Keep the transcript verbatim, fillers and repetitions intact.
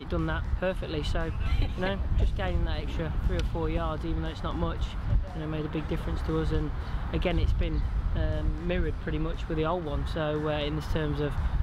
done that perfectly, so you know, just gaining that extra three or four yards, even though it's not much, you know, made a big difference to us. And again, it's been um, mirrored pretty much with the old one, so uh, in this terms of